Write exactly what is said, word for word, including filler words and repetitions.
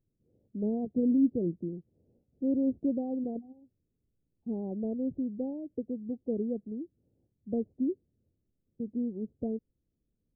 मैं अकेली चलती हूँ। फिर उसके बाद मैंने हाँ मैंने सीधा टिकट बुक करी अपनी बस की, क्योंकि उस टाइम